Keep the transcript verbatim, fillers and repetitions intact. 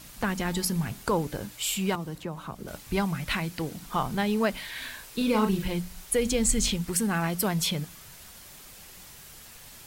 大家就是买够的需要的就好了，不要买太多。好，那因为医疗理赔这件事情不是拿来赚钱的，